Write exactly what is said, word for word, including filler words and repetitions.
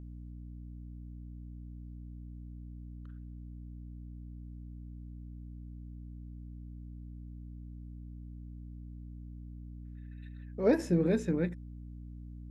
Ouais, c'est vrai, c'est vrai.